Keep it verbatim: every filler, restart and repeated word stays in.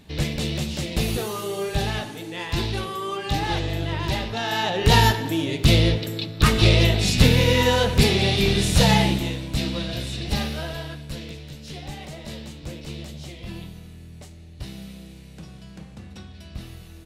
Don't love me now. Don't love me now. Never love me again. I can still hear you saying you was never break the chain, break the chain.